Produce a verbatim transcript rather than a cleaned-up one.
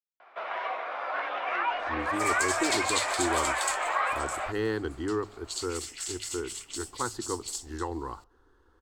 New Zealand, it's certainly got to um, uh, Japan and Europe. It's a, it's a, a classic of its genre.